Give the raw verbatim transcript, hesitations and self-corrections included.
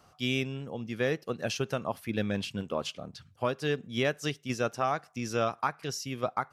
gehen um die Welt und erschüttern auch viele Menschen in Deutschland. Heute jährt sich dieser Tag, dieser aggressive Akt